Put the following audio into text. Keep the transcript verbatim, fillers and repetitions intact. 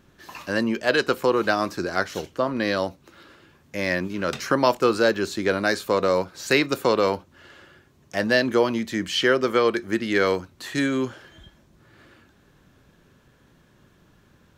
And then you edit the photo down to the actual thumbnail and, you know, trim off those edges so you get a nice photo, save the photo, and then go on YouTube, share the video to